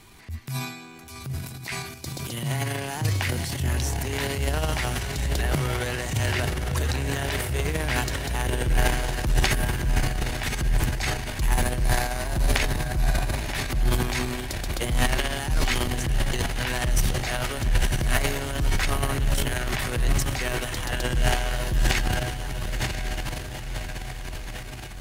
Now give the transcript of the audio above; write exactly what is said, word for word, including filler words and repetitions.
You had a lot of crooks trying to steal your heart. Never really had luck, couldn't never figure out how to love, how to love. Mm-hmm. You had a lot of moments that didn't last forever. Now you in the corner trying to put it together, how to love.